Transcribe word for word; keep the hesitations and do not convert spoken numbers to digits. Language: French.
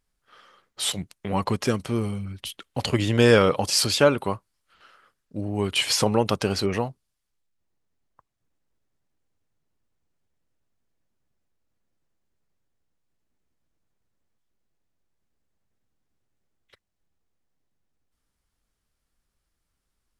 sont, ont un côté un peu, euh, tu- entre guillemets, euh, antisocial, quoi, où euh, tu fais semblant de t'intéresser aux gens.